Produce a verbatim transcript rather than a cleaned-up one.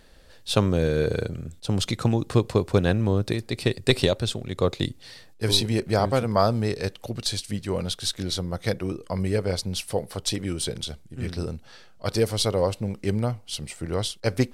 som, øh, som måske kommer ud på, på, på en anden måde. Det, det, kan, det kan jeg personligt godt lide. Jeg vil sige, vi, vi arbejder meget med, at gruppetestvideoerne skal skille sig markant ud, og mere være sådan en form for tv-udsendelse i virkeligheden. Mm. Og derfor så er der også nogle emner, som selvfølgelig også er vigtige